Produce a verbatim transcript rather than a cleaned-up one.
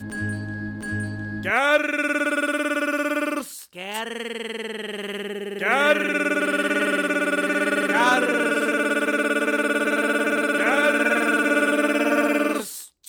Ger... Ger... Ger... Ger...